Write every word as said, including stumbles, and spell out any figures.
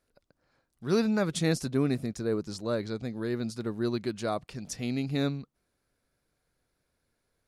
really didn't have a chance to do anything today with his legs. I think Ravens did a really good job containing him.